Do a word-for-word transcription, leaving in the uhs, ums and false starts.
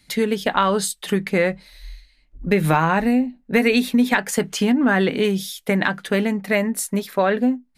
natürliche Ausdrücke bewahre, werde ich nicht akzeptieren, weil ich den aktuellen Trends nicht folge?